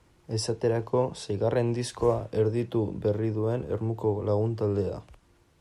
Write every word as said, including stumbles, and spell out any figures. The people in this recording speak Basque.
Esaterako, seigarren diskoa erditu berri duen Ermuko lagun taldea.